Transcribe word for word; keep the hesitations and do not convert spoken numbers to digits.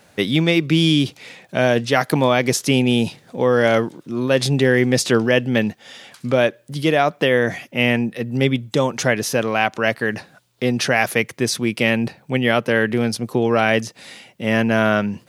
You may be uh, Giacomo Agostini or a legendary Mister Redman, but you get out there and maybe don't try to set a lap record in traffic this weekend when you're out there doing some cool rides. And um,